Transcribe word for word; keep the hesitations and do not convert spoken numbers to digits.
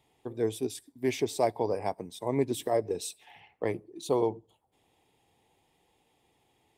there's this vicious cycle that happens. So let me describe this, right? So